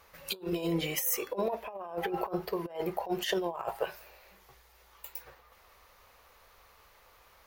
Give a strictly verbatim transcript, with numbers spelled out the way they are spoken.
Ninguém disse uma palavra enquanto o velho continuava.